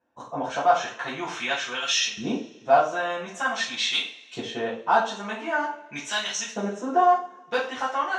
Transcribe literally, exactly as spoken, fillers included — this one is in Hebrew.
המחשבה שקיוף יהיה השוער השני, ואז ניצן השלישי, כשעד שזה מגיע, ניצן יחזיק את המצודה בפתיחת העונה,